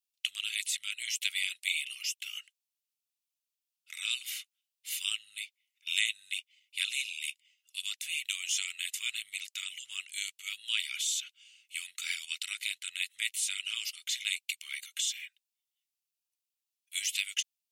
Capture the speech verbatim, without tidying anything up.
ehdottomana etsimään ystäviään piiloistaan. Ralf, Fanny, Lenni ja Lilli ovat vihdoin saaneet vanhemmiltaan luvan yöpyä majassa, jonka he ovat rakentaneet metsään hauskaksi leikkipaikakseen. Ystävyks